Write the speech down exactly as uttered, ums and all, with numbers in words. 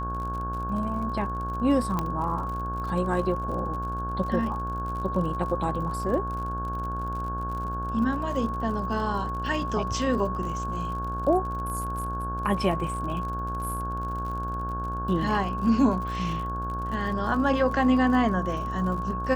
ね、じゃあ、ゆうさんは海外旅行、どこはい。が、どこに行ったことあります？は今まで行ったのが、タイとい。中国ですね。お、アジアですね。いいな。はい。もう、うん。あの、あんまりお金がないので、あの、物価